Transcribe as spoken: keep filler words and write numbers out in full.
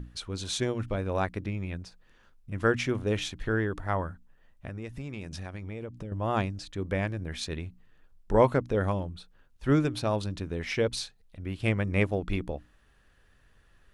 was assumed by the Lacedaemonians in virtue of their superior power, and the Athenians, having made up their minds to abandon their city, broke up their homes, threw themselves into their ships, and became a naval people.